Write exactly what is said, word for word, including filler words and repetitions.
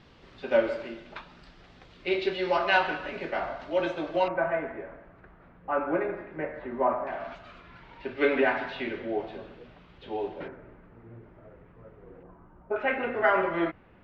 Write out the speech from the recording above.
to those people. Each of you right now can think about, what is the one behaviour I'm willing to commit to right now to bring the attitude of water to all of those? But take a look around the room.